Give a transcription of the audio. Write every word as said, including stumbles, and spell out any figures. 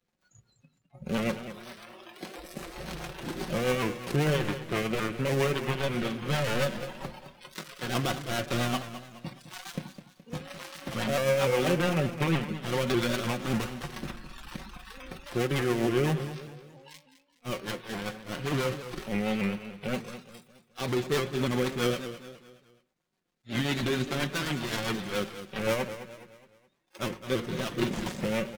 Yep. Okay, so there's no way to get into that. And I'm about to pass it out. I mean, uh, I lay down and sleep. How do I do that? I don't remember. Go to your wheel. Oh, yep, there it is. Alright, here we go. I'm on yep. I'll be stealthy when I wake up. You can do the same thing? Yeah, there we go. Yep. Oh, that was the outbeats. Yep.